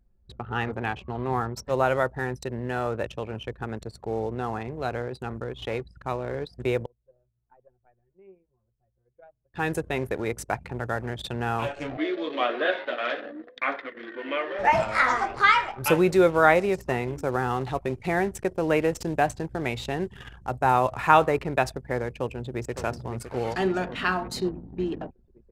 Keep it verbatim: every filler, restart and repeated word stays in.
behind the national norms. So a lot of our parents didn't know that children should come into school knowing letters, numbers, shapes, colors, be able to identify their name or recite their address, the kinds of things that we expect kindergartners to know. I can read with my left eye, I can read with my right eye. So we do a variety of things around helping parents get the latest and best information about how they can best prepare their children to be successful in school. I learned how to be a